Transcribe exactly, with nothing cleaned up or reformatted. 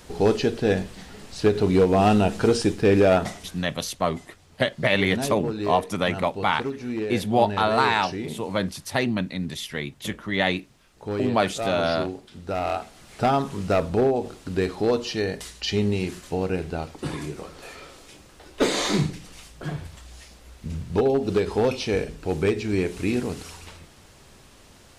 Hoćete Svetog Jovana Krstitelja never spoke barely at all after they got back is what allowed the sort of entertainment industry to create almost a da tam da Bog gde hoće čini poredak prirode. Bog gde hoće pobeđuje prirodu.